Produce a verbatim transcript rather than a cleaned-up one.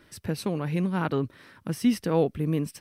personer henrettet, og sidste år blev mindst